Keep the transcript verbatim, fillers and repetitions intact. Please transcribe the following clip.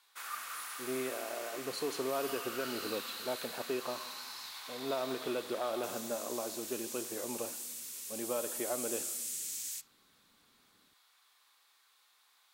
للنصوص الواردة في الذم في الوجه، لكن حقيقة لا أملك إلا الدعاء له أن الله عز وجل يطيل في عمره وأن يبارك في عمله